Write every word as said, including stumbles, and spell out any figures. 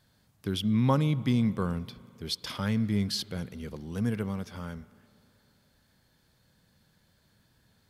There's money being burned, there's time being spent, and you have a limited amount of time.